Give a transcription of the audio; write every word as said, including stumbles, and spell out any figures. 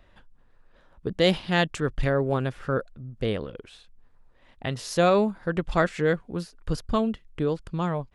but they had to repair one of her balers, and so her departure was postponed till tomorrow.